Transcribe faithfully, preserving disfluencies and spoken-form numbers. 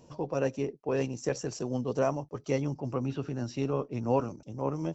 para que pueda iniciarse el segundo tramo, porque hay un compromiso financiero enorme, enorme